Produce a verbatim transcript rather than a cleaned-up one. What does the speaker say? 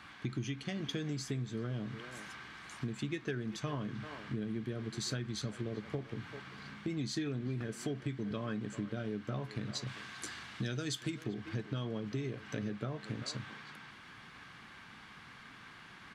because you can turn these things around. And if you get there in time, you know, you'll be able to save yourself a lot of problem. In New Zealand, we have four people dying every day of bowel cancer. Now, those people had no idea they had bowel cancer.